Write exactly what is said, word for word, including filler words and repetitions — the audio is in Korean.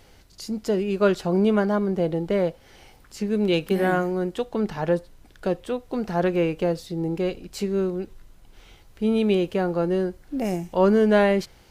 진짜 이걸 정리만 하면 되는데 지금 얘기랑은 네. 조금 다르, 그러니까 조금 다르게 얘기할 수 있는 게 지금 비님이 얘기한 거는 네. 어느 날